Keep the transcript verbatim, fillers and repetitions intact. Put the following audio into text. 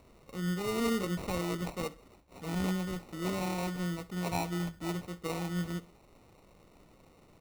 and then they tell you to start swimming over sea legs and looking at all these beautiful things. And